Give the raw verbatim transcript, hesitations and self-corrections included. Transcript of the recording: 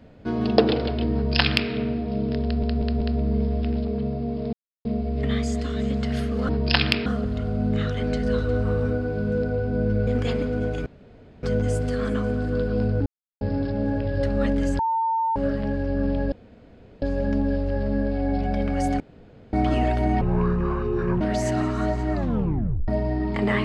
And I started to float out into the hall, and then into this tunnel toward the sky. And it was the beautiful I ever saw. And I